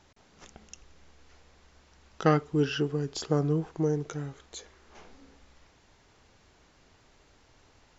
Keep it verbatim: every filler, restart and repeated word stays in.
как выживать слону в майнкрафте